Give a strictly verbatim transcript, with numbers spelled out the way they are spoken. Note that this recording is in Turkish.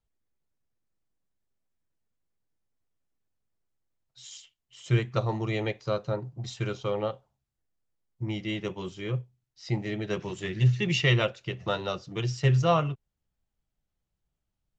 Sü- Sürekli hamur yemek zaten bir süre sonra mideyi de bozuyor. Sindirimi de bozuyor. Lifli bir şeyler tüketmen lazım. Böyle sebze ağırlıklı.